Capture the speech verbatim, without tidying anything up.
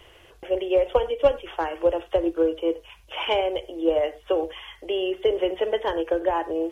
In the year twenty twenty-five would have celebrated ten years. So the Saint Vincent Botanical Gardens